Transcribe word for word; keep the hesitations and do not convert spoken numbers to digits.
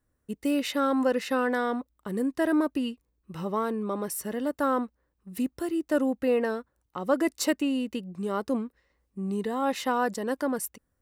एतेषां वर्षाणाम् अनन्तरमपि भवान् मम सरलतां विपरीतरूपेण अवगच्छति इति ज्ञातुं निराशाजनकम् अस्ति।